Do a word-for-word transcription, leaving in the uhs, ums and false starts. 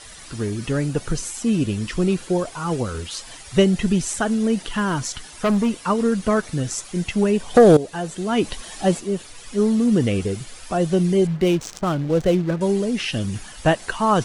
through during the preceding twenty-four hours, then to be suddenly cast from the outer darkness into a whole as light as if illuminated by the midday sun was a revelation that caused